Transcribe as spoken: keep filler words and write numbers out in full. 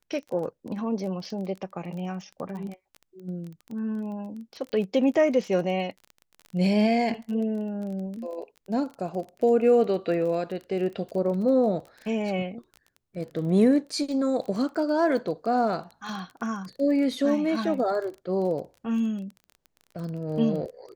結構日本人も住んでたからね、あそこら辺。うん。うん、ちょっと行ってみたいですよね。ねえ。うん。そう、なんか北方領土と言われてるところも、えその、え。えっと、身内のお墓があるとか、ああ、あそういうあ、は証明いはい。書があると、うん。あうん。の